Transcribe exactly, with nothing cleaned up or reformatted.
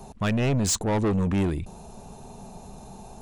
My name is Gualdo Nobili.